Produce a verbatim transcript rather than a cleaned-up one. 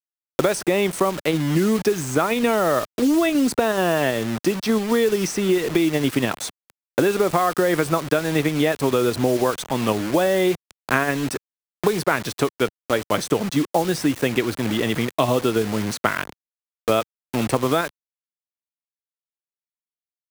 The best game from a new designer, Wingspan. Did you really see it being anything else? Elizabeth Hargrave has not done anything yet, although there's more works on the way, and Wingspan just took the place by storm. Do you honestly think it was going to be anything other than Wingspan? But on top of that,